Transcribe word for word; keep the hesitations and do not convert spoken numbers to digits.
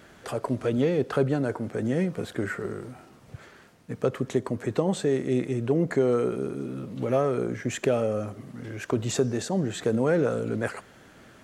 être accompagné, très bien accompagné, parce que je n'ai pas toutes les compétences. Et, et, et donc, euh, voilà, jusqu'à, jusqu'au dix-sept décembre, jusqu'à Noël, le mercredi,